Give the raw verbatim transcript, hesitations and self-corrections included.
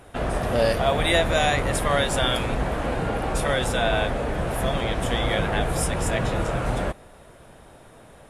Right. Uh, what do you have uh, as far as um, as far as uh, filming? I'm sure you gotta have six sections.